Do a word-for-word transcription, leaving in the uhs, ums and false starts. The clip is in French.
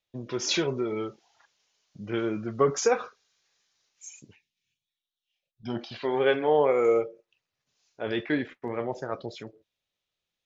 Une posture de, de, de boxeur. Donc il faut vraiment, euh, avec eux, il faut vraiment faire attention.